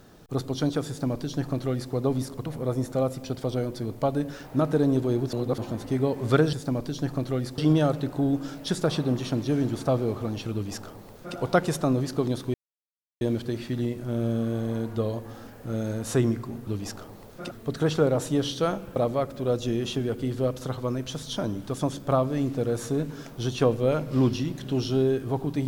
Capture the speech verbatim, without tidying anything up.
rozpoczęcia systematycznych kontroli składowisk odpadów oraz instalacji przetwarzających odpady na terenie województwa śląskiego w reżimie systematycznych kontroli w imię artykułu trzysta siedemdziesiąt dziewięć ustawy o ochronie środowiska. O takie stanowisko wnioskujemy w tej chwili do Sejmiku środowiska. Podkreślę raz jeszcze, sprawa, która dzieje się w jakiejś wyabstrahowanej przestrzeni. To są sprawy, interesy życiowe ludzi, którzy wokół tych